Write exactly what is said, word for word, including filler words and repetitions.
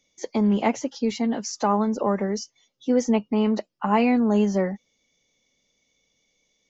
In the execution of Stalin's orders, he was nicknamed "Iron Lazar".